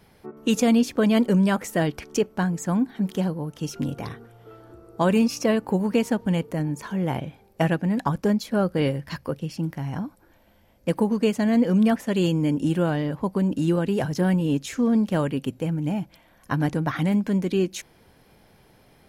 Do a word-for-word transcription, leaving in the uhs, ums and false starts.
이천이십오 년 음력설 특집 방송 함께하고 계십니다. 어린 시절 고국에서 보냈던 설날, 여러분은 어떤 추억을 갖고 계신가요? 네, 고국에서는 음력설이 있는 일월 혹은 이월이 여전히 추운 겨울이기 때문에 아마도 많은 분들이